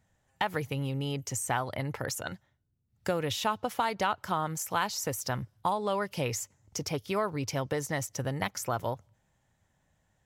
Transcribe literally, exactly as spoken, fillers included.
Everything you need to sell in person. Go to shopify.com slash system, all lowercase, to take your retail business to the next level.